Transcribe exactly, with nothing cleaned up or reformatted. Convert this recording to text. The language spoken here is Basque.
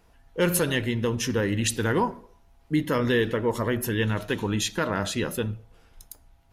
Ertzainak Indautxura iristerago, bi taldeetako jarraitzaileen arteko liskarra hasia zen.